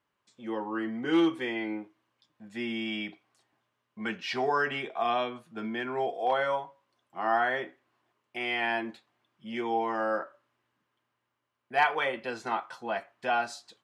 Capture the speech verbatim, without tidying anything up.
you're removing the majority of the mineral oil, all right, and you're that way it does not collect dust